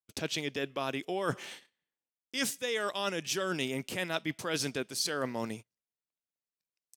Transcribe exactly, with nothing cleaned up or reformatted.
touching a dead body, or if they are on a journey and cannot be present at the ceremony,